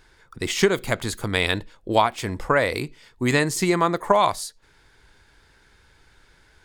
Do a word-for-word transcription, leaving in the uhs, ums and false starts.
They should have kept his command, watch and pray. We then see him on the cross.